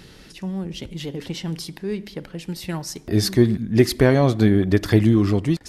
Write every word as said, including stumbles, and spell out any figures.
J'ai, j'ai réfléchi un petit peu et puis après je me suis lancée. Est-ce que l'expérience de, d'être élue aujourd'hui,